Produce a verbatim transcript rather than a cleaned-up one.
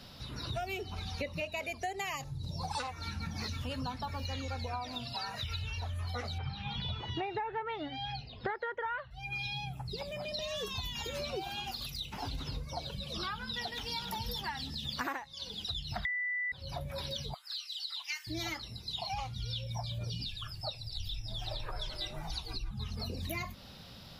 Kami, cute kay ka dito, Nat. Ngayon lang, tapag kami rabuangan ka. May daw kami. Tra, tra, tra. Mimi, mimi. Namang gano'n yung naihan. Ah. Nat. Nat.